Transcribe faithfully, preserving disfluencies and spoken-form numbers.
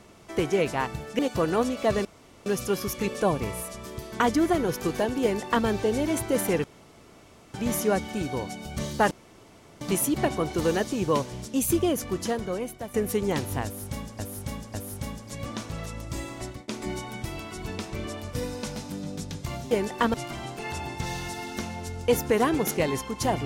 Te llega la económica de nuestros suscriptores. Ayúdanos tú también a mantener este servicio activo. Participa con tu donativo y sigue escuchando estas enseñanzas. Esperamos que al escucharlo